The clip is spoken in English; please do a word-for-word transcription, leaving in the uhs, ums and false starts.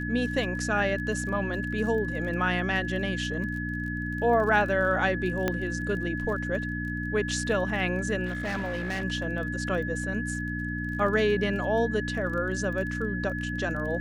Methinks I at this moment behold him in my imagination, or rather I behold his goodly portrait, which still hangs in the family mansion of the Stuyvesants, arrayed in all the terrors of a true Dutch general,